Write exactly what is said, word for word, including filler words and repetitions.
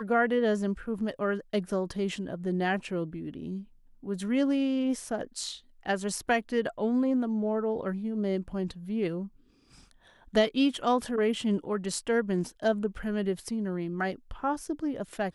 regarded as improvement or exaltation of the natural beauty, was really such as respected only in the mortal or human point of view, that each alteration or disturbance of the primitive scenery might possibly affect